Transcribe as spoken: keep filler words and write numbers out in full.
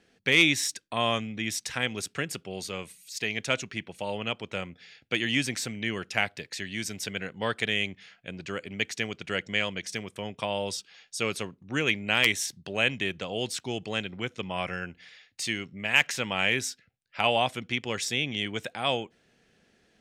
based on these timeless principles of staying in touch with people, following up with them, but you're using some newer tactics. You're using some internet marketing and the direct, and mixed in with the direct mail, mixed in with phone calls. So it's a really nice blended, the old school blended with the modern to maximize how often people are seeing you without